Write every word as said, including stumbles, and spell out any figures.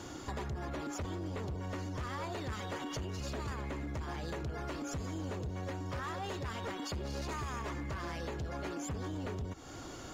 ada cafezinho, ai lagartixa, ai meu vizinho, ai lagartixa, ai meu vizinho.